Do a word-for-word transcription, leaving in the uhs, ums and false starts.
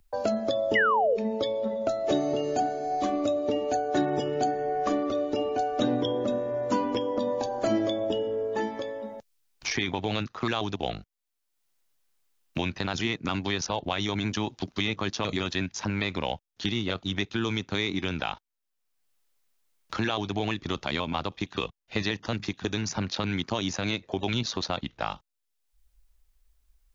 최고봉은 클라우드봉. 몬태나주의 남부에서 와이오밍주 북부에 걸쳐 이어진 산맥으로 길이 약 이백 킬로미터에 이른다. 클라우드봉을 비롯하여 마더피크, 해젤턴 피크 등 삼천 미터 이상의 고봉이 솟아 있다.